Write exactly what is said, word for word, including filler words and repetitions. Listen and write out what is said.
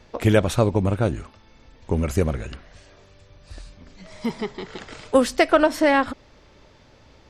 ¿Qué le ha pasado con Margallo? Con García Margallo. ¿Usted conoce a